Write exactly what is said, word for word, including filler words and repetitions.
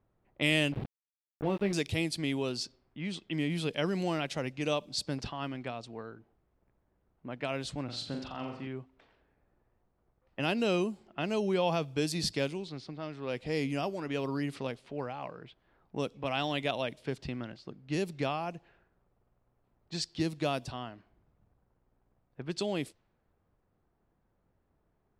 And one of the things that came to me was, usually, you know, usually every morning I try to get up and spend time in God's Word. I'm like, God, I just want to spend time with you. And I know, I know we all have busy schedules, and sometimes we're like, hey, you know, I want to be able to read for like four hours. Look, but I only got like fifteen minutes. Look, give God, just give God time. If it's only